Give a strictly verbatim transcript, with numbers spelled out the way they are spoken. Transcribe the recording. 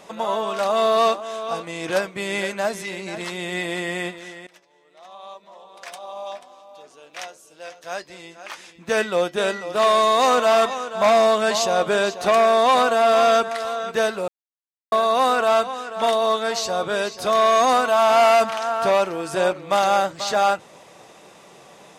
مولا امیر بی نظیری دل و دل دارم ماه شب تارم دل و دارم ماه شب تارم تا روز محشر